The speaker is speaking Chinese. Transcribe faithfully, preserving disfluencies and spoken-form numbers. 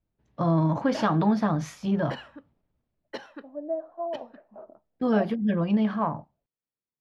嗯、会想东想西的，我会内耗是吗？对，就很容易内耗。